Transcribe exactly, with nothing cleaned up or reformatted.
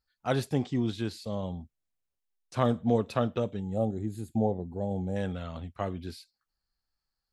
I just think he was just um turned more turned up and younger. He's just more of a grown man now, and he probably just